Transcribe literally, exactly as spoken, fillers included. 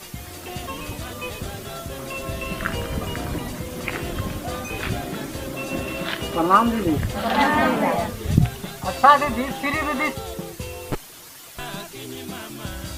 प्रणाम दीदी। अच्छा दीदी, श्री दीदी